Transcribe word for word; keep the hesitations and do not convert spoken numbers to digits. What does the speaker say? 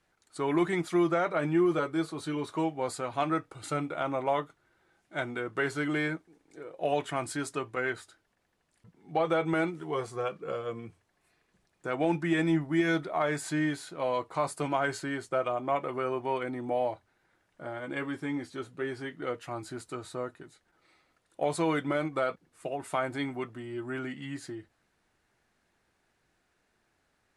So looking through that, I knew that this oscilloscope was one hundred percent analog and uh, basically uh, all transistor based. What that meant was that um, there won't be any weird I Cs or custom I Cs that are not available anymore, and everything is just basic uh, transistor circuits. Also, it meant that fault finding would be really easy.